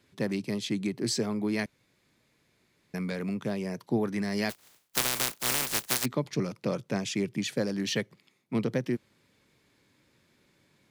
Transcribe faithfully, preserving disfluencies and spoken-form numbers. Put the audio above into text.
tevékenységét összehangolják, ember munkáját koordinálják, továbbá a nemzetközi kapcsolattartásért is felelősek, mondta Pető.